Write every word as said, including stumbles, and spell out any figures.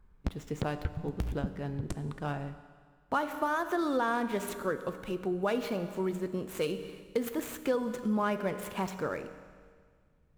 You just decide to pull the plug and, and go. By far the largest group of people waiting for residency is the skilled migrants category.